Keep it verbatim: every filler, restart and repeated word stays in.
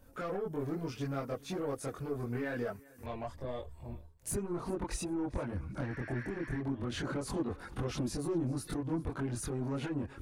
Коробы вынуждены адаптироваться к новым реалиям. Цены на хлопок сильно упали, а эта культура требует больших расходов. В прошлом сезоне мы с трудом покрыли свои вложения.